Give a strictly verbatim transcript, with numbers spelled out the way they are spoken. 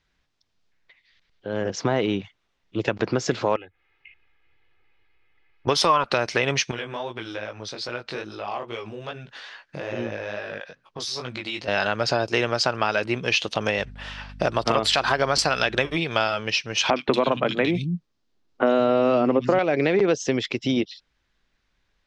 آه، اسمها ايه؟ اللي كانت بتمثل في علا. بص، هو انا هتلاقيني مش ملم قوي بالمسلسلات العربي عموما. مم. آه، خصوصا الجديده، يعني مثلا هتلاقيني مثلا مع القديم قشطه تمام. آه، ما اه، اتفرجتش على حاجه مثلا اجنبي، ما مش مش حابب حابب تجرب تجرب اجنبي؟ اجنبي. آه انا بتفرج على اجنبي بس مش كتير.